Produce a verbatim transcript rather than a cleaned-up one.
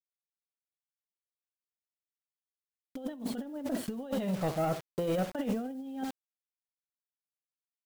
そうでもそれもやっぱりすごい変化があって、やっぱり料理人や